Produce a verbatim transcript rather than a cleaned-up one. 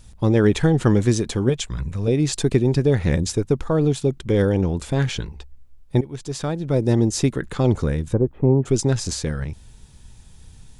On their return from a visit to Richmond, the ladies took it into their heads that the parlors looked bare and old-fashioned, and it was decided by them in secret conclave that a change was necessary.